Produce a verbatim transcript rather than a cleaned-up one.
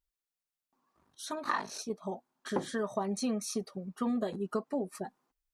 生态系统只是环境系统中的一个部分。